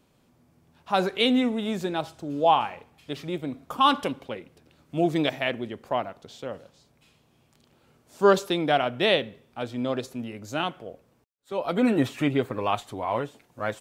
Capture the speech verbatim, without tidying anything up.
has any reason as to why they should even contemplate moving ahead with your product or service. First thing that I did, as you noticed in the example, so I've been on your street here for the last two hours, right?